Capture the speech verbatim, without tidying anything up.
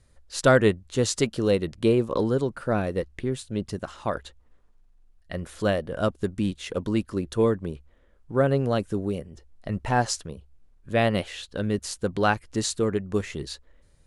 started, gesticulated, gave a little cry that pierced me to the heart, and fled up the beach obliquely toward me, running like the wind, and past me, vanished amidst the black distorted bushes,